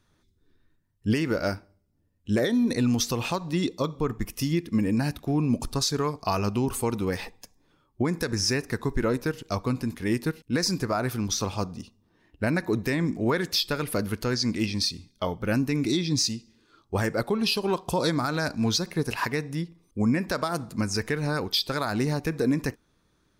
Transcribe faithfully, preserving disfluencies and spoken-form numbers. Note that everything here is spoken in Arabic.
ليه بقى؟ لأن المصطلحات دي أكبر بكتير من إنها تكون مقتصرة على دور فرد واحد، وإنت بالذات ككوبي رايتر أو كونتنت كريتور لازم تبقى عارف المصطلحات دي، لأنك قدام وارد تشتغل في advertising agency أو branding agency، وهيبقى كل شغلك قائم على مذاكرة الحاجات دي، وإن أنت بعد ما تذاكرها وتشتغل عليها تبدأ إن أنت